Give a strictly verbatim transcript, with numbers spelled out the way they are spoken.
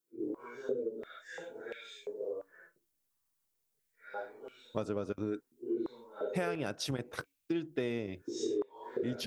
맞아, 맞아. 그 태양이 아침에 탁 뜰 때 일출